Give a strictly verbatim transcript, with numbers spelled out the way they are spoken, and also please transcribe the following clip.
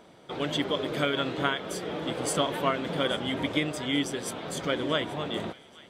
Once you've got the code unpacked, you can start firing the code up. You begin to use this straight away, can't you?